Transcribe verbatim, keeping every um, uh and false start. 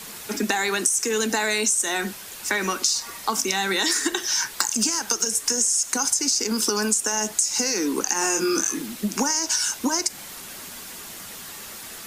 up in Bury, went to school in Bury, so very much of the area. Yeah, but there's the Scottish influence there too. Um, where, where